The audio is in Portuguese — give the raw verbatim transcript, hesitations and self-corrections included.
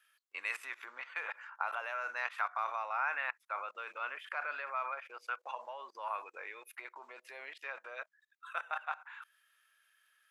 E nesse filme, a galera, né, chapava lá, né, ficava doidona e os caras levavam as pessoas pra roubar os órgãos. Aí eu fiquei com medo de Amsterdã.